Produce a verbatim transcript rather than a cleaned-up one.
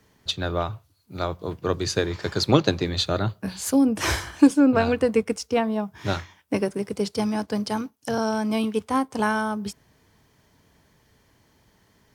cineva la o biserică, că sunt multe în Timișoara. Sunt, sunt mai da. multe decât știam eu. Da. Decât, decât știam eu atunci. Ne-au invitat la